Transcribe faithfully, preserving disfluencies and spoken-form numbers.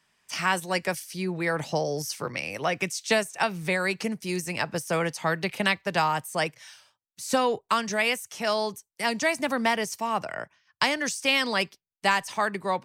has like a few weird holes for me. Like it's just a very confusing episode. It's hard to connect the dots. Like, so Andreas killed, Andreas never met his father. I understand like that's hard to grow up